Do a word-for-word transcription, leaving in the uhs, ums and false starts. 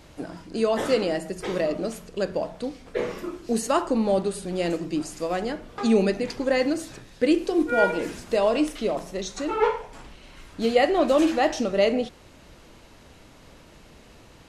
i oceni estetsku vrednost, lepotu, u svakom modusu njenog bivstvovanja i umetničku vrednost, pritom pogled, teorijski osvešćen, je jedna od onih večno vrednih